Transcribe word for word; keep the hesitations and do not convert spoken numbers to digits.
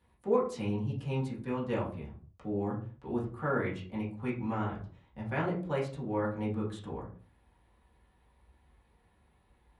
fourteen, he came to Philadelphia, poor, but with courage and a quick mind, and found a place to work in a bookstore.